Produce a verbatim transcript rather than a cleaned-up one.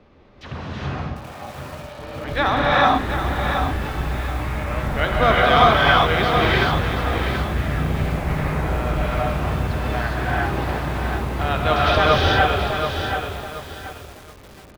Down, down, down, down. Going further down now, please, please. Uh, no,